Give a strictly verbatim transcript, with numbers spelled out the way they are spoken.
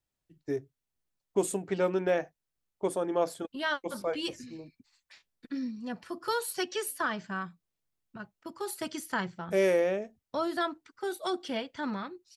Bitti. Picos'un planı ne? Picos animasyonu, Ya Picos bir sayfasının. ya Picos sekiz sayfa. Bak Picos sekiz sayfa. E O yüzden Picos okey tamam.